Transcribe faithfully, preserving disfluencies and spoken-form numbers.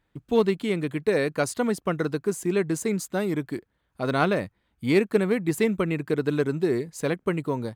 இப்போதைக்கு எங்ககிட்ட கஸ்டமைஸ் பண்றதுக்கு சில டிசைன்ஸ் தான் இருக்கு, அதனால ஏற்கனவே டிசைன் பண்ணிருக்கறதுல இருந்து செலக்ட் பண்ணிக்கோங்க.